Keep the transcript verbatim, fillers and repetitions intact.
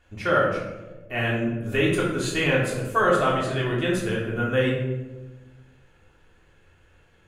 church, and they took the stance. At first, obviously, they were against it, and then they